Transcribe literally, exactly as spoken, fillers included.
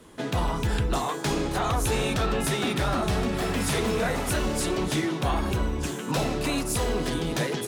哪管他是跟是假，情藝真情搖擺，忘記中意你。